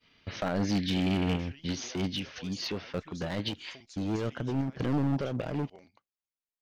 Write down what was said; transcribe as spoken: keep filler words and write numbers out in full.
fase de, de ser difícil a faculdade, e eu acabei entrando num trabalho